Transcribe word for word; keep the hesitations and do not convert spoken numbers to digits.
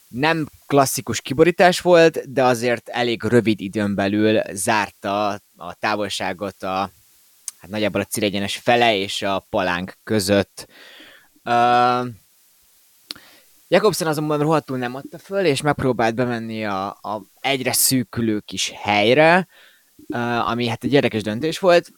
nem klasszikus kiborítás volt, de azért elég rövid időn belül zárta a távolságot a hát nagyjából a célegyenes fele és a palánk között. Uh, Jakobsen azonban rohadtul nem adta föl, és megpróbált bemenni a, a egyre szűkülő kis helyre, uh, ami hát egy érdekes döntés volt.